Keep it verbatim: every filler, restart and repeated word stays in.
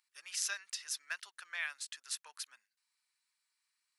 Then he sent his mental commands to the spokesman.